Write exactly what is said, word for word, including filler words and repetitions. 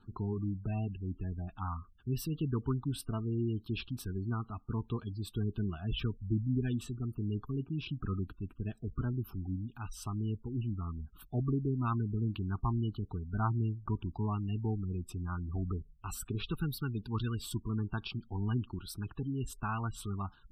kódu B dva T V A. Ve světě doplňků stravy je těžký se vyznat a proto existuje tenhle e-shop. Vybírají se tam ty nejkvalitnější produkty, které opravdu fungují a sami je používáme. V oblibě máme bylinky na paměť, jako je brahmy, gotu kola nebo medicinální houby. A s Krištofem jsme vytvořili suplementační online kurz, na který je stále sleva